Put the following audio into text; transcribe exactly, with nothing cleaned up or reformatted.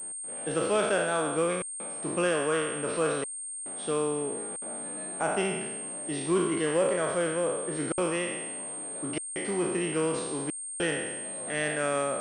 it's the first time now we're going to play away in the first league. So I think it's good. It can work in our favor. If we go there, we get two or three goals, we'll be brilliant. And uh,